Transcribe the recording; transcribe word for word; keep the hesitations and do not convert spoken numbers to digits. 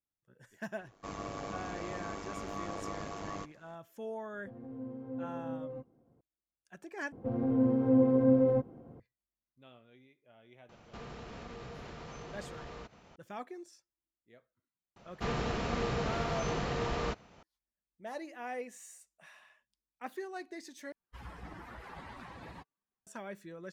But uh, yeah, Justin Fields here at three. Uh, four. Um, I think I had. No, no, you, uh, you had the. That's right. The Falcons. Yep. Okay. Um, Matty Ice. I feel like they should trade. That's how I feel. Let's